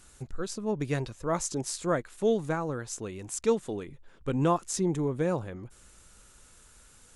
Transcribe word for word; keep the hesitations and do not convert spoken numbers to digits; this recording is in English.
And Percival began to thrust and strike full valorously and skillfully, but naught seemed to avail him.